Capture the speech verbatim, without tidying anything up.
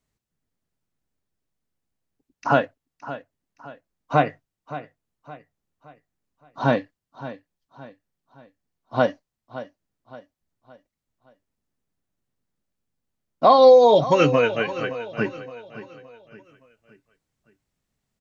はい。はい。はい。はい。はい。はい。はい。はい。はい。はい。はい。はい。はい。はい。はい。はい。ああ、はいはいはいはいはいはいはいはいはい。